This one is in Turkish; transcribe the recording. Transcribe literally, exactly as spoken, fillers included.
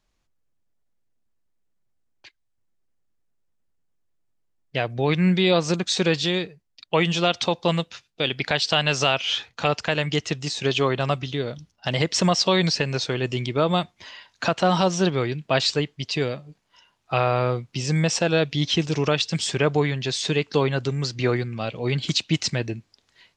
Ya bu oyunun bir hazırlık süreci oyuncular toplanıp böyle birkaç tane zar, kağıt kalem getirdiği sürece oynanabiliyor. Hani hepsi masa oyunu senin de söylediğin gibi ama Katan hazır bir oyun. Başlayıp bitiyor. Aa, bizim mesela bir iki yıldır uğraştığım süre boyunca sürekli oynadığımız bir oyun var. Oyun hiç bitmedi.